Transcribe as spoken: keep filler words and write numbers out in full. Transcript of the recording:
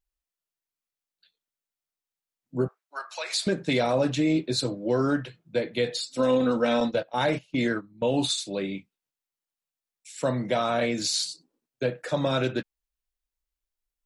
Re- replacement theology is a word that gets thrown around that I hear mostly from guys that come out of the